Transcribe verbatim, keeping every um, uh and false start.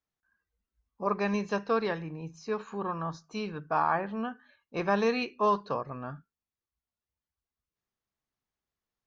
Organizzatori all'inizio furono Steve Byrne e Valerie Hawthorne.